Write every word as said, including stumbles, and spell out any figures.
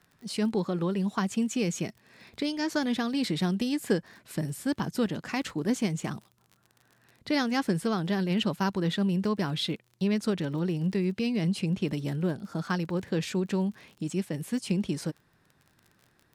宣布和罗琳划清界限，这应该算得上历史上第一次粉丝把作者开除的现象了。这两家粉丝网站联手发布的声明都表示，因为作者罗琳对于边缘群体的言论和哈利波特书中以及粉丝群体所